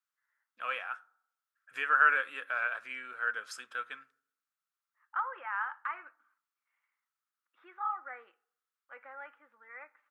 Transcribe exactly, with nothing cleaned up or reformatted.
Oh yeah. Have you ever heard of uh, Have you heard of Sleep Token? Oh yeah, I. He's all right. Like I like his lyrics,